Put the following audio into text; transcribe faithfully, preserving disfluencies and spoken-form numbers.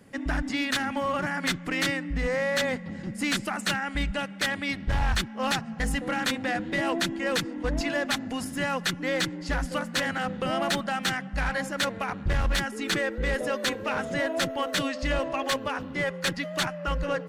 Tenta de namorar, me prender. Se suas amigas quer me dar, ó, desce pra mim, bebel, que eu vou te levar pro céu. Deixa suas pernas bamba, mudar minha cara, esse é meu papel. Vem assim, bebê, sei o que fazer. Seu ponto G, eu vou bater, fica de quatão que eu vou te